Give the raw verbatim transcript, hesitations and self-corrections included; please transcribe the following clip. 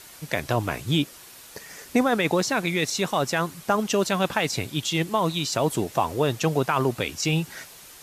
感到满意。另外，美国下个月七号将当周将会派遣一支贸易小组访问中国大陆北京，